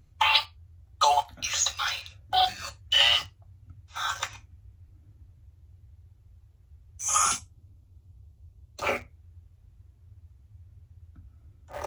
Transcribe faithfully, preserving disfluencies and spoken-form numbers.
Go use the mic.